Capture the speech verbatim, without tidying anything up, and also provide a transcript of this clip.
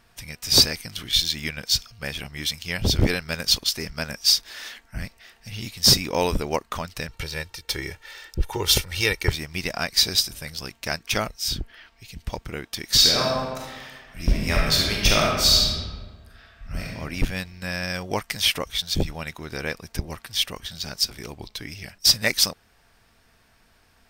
to get to seconds, which is the units of measure I'm using here. So if you're in minutes, it'll stay in minutes, right? And here you can see all of the work content presented to you. Of course, from here it gives you immediate access to things like Gantt charts. You can pop it out to Excel, or even Yamasumi charts, right? Or even uh, work instructions. If you want to go directly to work instructions, that's available to you here. It's an excellent